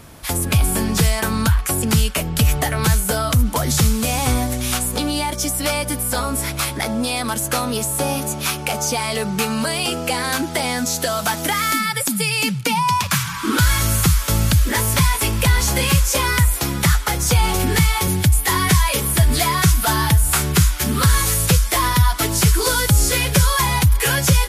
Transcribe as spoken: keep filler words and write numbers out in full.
С мессенджером Макси никаких тормозов больше нет. С ним ярче светит солнце, на дне морском есть сеть. Качай любимый контент, чтобы от радости петь. Макс на связи каждый час. Тапочек.нет старается для вас. Макс и Тапочек лучший дуэт. Круче